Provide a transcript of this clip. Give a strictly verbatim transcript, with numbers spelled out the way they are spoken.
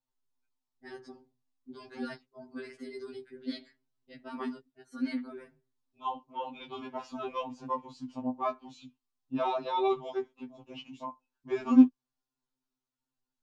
Mais attends, donc là, ils vont collecter les données publiques et pas mes données personnelles quand même. Non, non, les données personnelles, non, c'est pas possible, ça va pas être possible. Il y a, il y a un algorithme qui protège tout ça. Mais les données